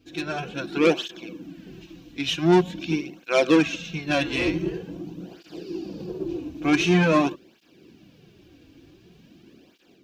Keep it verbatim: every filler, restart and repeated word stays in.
Wszystkie nasze troski i smutki, radości i nadzieje. Prosimy o